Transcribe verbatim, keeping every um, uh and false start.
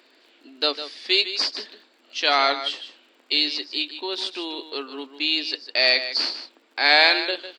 The fixed charge is equals to rupees X and